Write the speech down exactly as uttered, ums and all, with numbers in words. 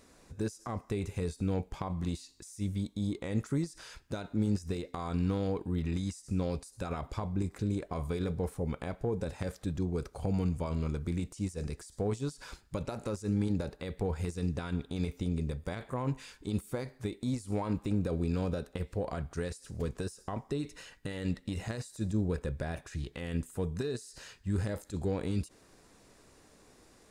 This update has no published C V E entries. That means there are no release notes that are publicly available from Apple that have to do with common vulnerabilities and exposures. But that doesn't mean that Apple hasn't done anything in the background. In fact, there is one thing that we know that Apple addressed with this update, and it has to do with the battery. And for this, you have to go into